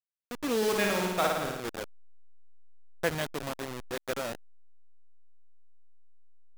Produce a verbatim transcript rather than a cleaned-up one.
ఇప్పుడు నేను కాశ్మీర్కి వెళ్ళాను. కన్యాకుమారి దగ్గర